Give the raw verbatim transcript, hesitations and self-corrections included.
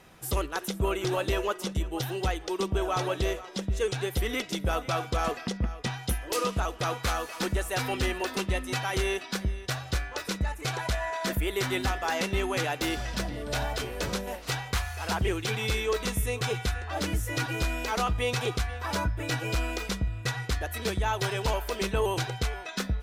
Son láti gorí wọlé wọ́n ti dìbò fún wa ìgboro gbé wa wọlé ṣé you dey feel it gbàgbàgbà oro kàùkàùkàù mo jẹ́sẹ̀ fún mi mo tún jẹ́ ti táyé I feel it the lamba anywhere I dey ara mi ò rírí odi singing arọ́ pinging gbàtí mi ò yá wèrè wọn fún mi lówó.